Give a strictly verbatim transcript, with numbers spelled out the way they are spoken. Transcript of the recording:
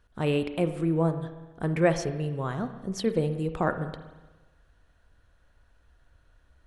I ate every one, undressing meanwhile and surveying the apartment.